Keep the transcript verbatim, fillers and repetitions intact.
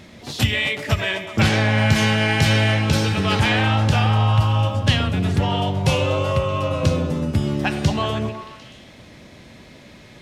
She ain't coming back. Listen to the hound dog down in the swamp. Oh, that's woman.